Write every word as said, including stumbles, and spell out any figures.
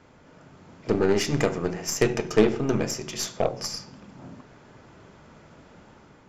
The Malaysian government has said the claim from the message is false.